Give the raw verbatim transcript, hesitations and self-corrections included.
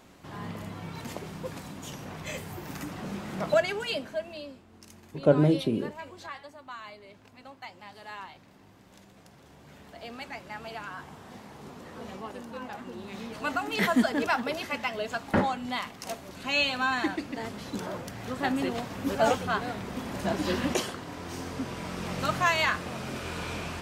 วันนี้ผู้หญิงขึ้นมีก็ไม่ฉีดก็ถ้าผู้ชายก็สบายเลยไม่ต้องแต่งหน้าก็ได้แต่เอ็มไม่แต่งหน้าไม่ได้เดี๋ยวบอกจะขึ้นแบบนี้ไงมันต้องมีคอนเสิร์ตที่แบบไม่มีใครแต่งเลยสักคนน่ะจะเท่มากรู้ใครไม่รู้เออค่ะแล้วใครอ่ะ